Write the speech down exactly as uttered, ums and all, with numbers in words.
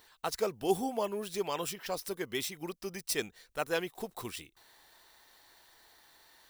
আজকাল বহু মানুষ যে মানসিক স্বাস্থ্যকে বেশি গুরুত্ব দিচ্ছেন তাতে আমি খুব খুশি।